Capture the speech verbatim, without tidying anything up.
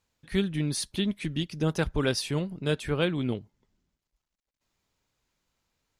Calcul d'une spline cubique d'interpolation, naturelle ou non.